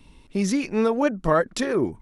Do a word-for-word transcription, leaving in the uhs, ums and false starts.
He's eaten the wood part, too.